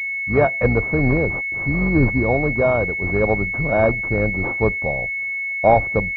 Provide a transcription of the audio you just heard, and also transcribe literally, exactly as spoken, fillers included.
Yeah, and the thing is, he is the only guy that was able to drag Kansas football off the